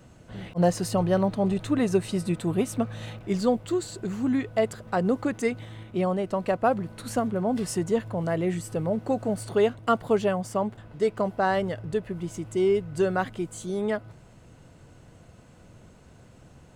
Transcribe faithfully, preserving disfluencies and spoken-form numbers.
En associant bien entendu tous les offices du tourisme, ils ont tous voulu être à nos côtés et en étant capables tout simplement de se dire qu'on allait justement co-construire un projet ensemble, des campagnes de publicité, de marketing.